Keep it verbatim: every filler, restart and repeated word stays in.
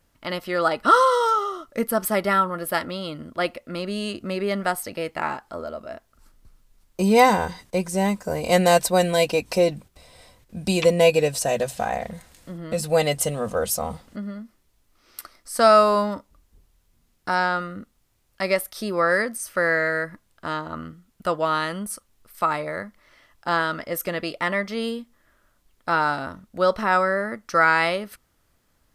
And if you're like, oh, it's upside down, what does that mean? Like, maybe maybe investigate that a little bit. Yeah, exactly. And that's when, like, it could be the negative side of fire, mm-hmm. is when it's in reversal. Mm-hmm. So, um, I guess keywords for um, the wands, fire, um, is going to be energy, uh, willpower, drive,